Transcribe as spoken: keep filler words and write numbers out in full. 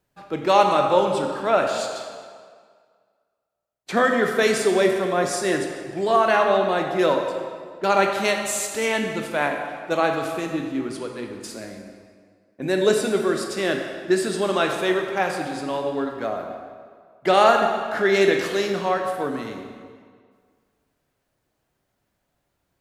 but God, my bones are crushed. Turn your face away from my sins. Blot out all my guilt. God, I can't stand the fact that I've offended you, is what David's saying. And then listen to verse ten. This is one of my favorite passages in all the Word of God. God, create a clean heart for me.